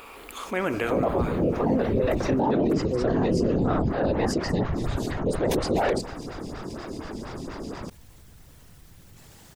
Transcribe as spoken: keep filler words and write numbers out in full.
ไม่เหมือนเดิมหรอ